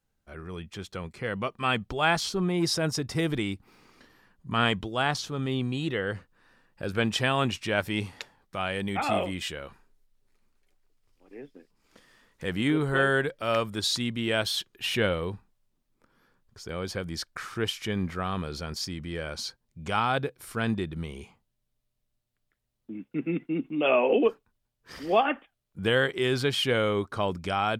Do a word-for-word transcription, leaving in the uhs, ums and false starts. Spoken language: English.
I really just don't care. But my blasphemy sensitivity, my blasphemy meter has been challenged, Jeffy, by a new oh. T V show. What is it? Have you heard of the C B S show, because they always have these Christian dramas on C B S, God Friended Me? No. What? There is a show called God